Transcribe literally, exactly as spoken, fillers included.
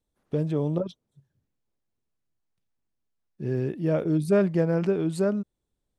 Bence onlar e, ya özel genelde özel